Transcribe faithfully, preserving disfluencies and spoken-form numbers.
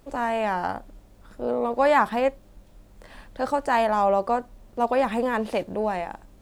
ใจอ่ะคือเราก็อยากให้เธอเข้าใจเราแล้วก็เราก็อยากให้งานเสร็จด้วยอ่ะ